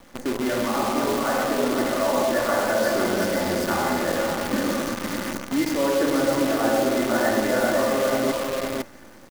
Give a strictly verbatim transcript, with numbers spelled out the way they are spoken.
Die sollte man sich also immer ein